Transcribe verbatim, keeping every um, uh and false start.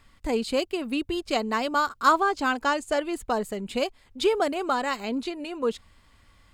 થઈ છે કે વીપી ચેન્નાઈમાં આવા જાણકાર સર્વિસ પર્સન છે, જે મને મારા એન્જિનની મુશ્